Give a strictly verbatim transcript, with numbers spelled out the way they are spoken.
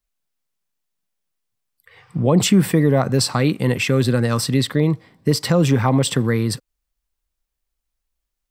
Once you've figured out this height and it shows it on the L C D screen, this tells you how much to raise